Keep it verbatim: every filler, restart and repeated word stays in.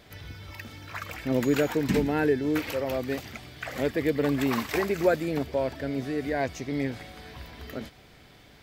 Ho guidato un po' male lui, però vabbè. Guardate che branzini. Prendi Guadino, porca miseriaccia che mi...